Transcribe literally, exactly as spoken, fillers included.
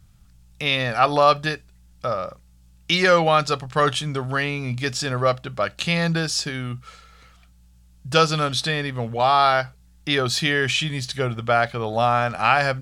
and I loved it. Uh, Io winds up approaching the ring and gets interrupted by Candice, who doesn't understand even why Io's here. She needs to go to the back of the line. I have